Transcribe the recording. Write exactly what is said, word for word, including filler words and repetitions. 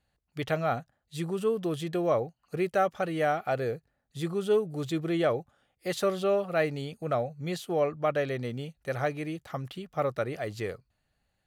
बिथाङा जिगुजौ द'जिद' आव रीता फारिया आरो जिगुजौ गुजिब्रै आव ऐश्वर्या रायनि उनाव मिस वर्ल्ड बादायलायनायनि देरहागिरि थामथि भारतारि आइजो।